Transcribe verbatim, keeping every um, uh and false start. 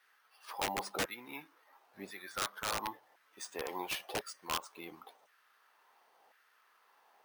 Frau Muscardini, wie Sie gesagt haben, ist der englische Text maßgebend.